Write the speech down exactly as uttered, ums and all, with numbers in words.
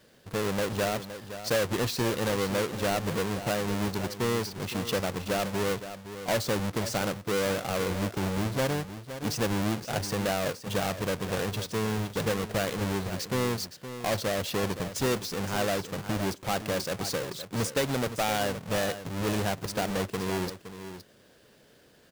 for remote jobs. So if you're interested in a remote job that doesn't require any years of experience, make sure you check out the job board. Also, you can sign up for our weekly newsletter. Each and every week, I send out jobs that I think are interesting, that don't require any years of experience. Also, I'll share different tips and highlights from previous podcast episodes. Mistake number five that you really have to stop making is